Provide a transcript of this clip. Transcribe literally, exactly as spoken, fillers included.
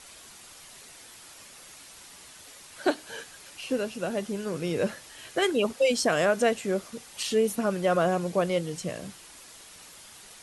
是的，是的，还挺努力的。那你会想要再去喝吃一次他们家吗？他们关店之前。